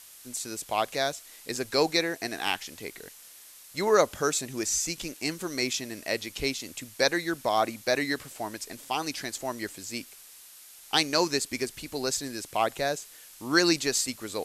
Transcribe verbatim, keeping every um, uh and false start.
to this podcast is a go-getter and an action taker. You are a person who is seeking information and education to better your body, better your performance, and finally transform your physique. I know this because people listening to this podcast really just seek results.